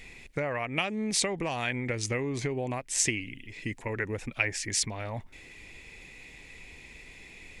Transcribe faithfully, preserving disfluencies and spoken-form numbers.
"There are none so blind as those who will not see," he quoted with an icy smile.